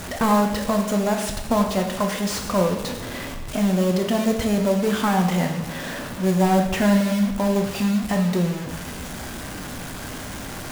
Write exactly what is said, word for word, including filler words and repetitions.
out of the left pocket of his coat and laid it on the table behind him, without turning or looking at Doom.